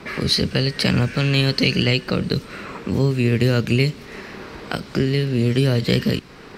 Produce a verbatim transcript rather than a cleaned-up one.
उससे पहले चैनल पर नहीं हो तो एक लाइक कर दो। वो वीडियो अगले अगले वीडियो आ जाएगा।